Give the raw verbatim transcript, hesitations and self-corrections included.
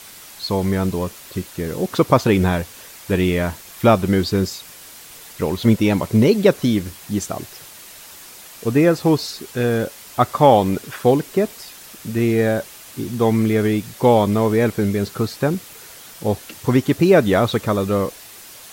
som jag ändå tycker också passar in här, där det är fladdermusens roll som inte är enbart negativ gestalt. Och dels hos eh, Akan-folket, det, de lever i Ghana och vid Elfenbenskusten, och på Wikipedia så kallar de,